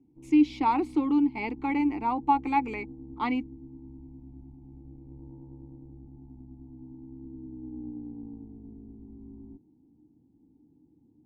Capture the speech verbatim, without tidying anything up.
C शार सोडून हेर कडेन रावपाक लागले आनी